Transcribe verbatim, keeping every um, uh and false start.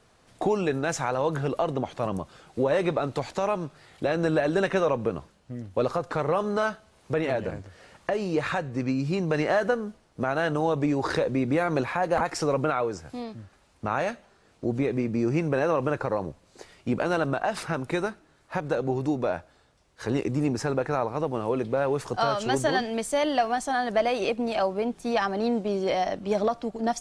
كل الناس على وجه الارض محترمه ويجب ان تحترم، لان اللي قال لنا كده ربنا، ولقد كرمنا بني ادم. اي حد بيهين بني ادم معناه ان هو بيخ... بي... بيعمل حاجه عكس اللي ربنا عاوزها معايا، وبيهين بني ادم ربنا كرمه. يبقى انا لما افهم كده هبدا بهدوء بقى. خليني اديني مثال بقى كده على الغضب وانا هقول لك بقى وفق الثلاث شروط. اه مثلا دول. مثال لو مثلا انا بلاقي ابني او بنتي عمالين بي... بيغلطوا نفس